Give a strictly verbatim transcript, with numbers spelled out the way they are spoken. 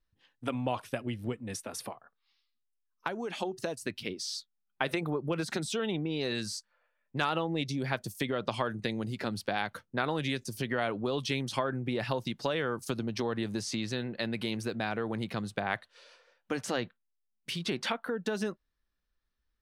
the muck that we've witnessed thus far. I would hope that's the case. I think what, what is concerning me is not only do you have to figure out the Harden thing when he comes back, not only do you have to figure out, will James Harden be a healthy player for the majority of this season and the games that matter when he comes back, but it's like P J Tucker doesn't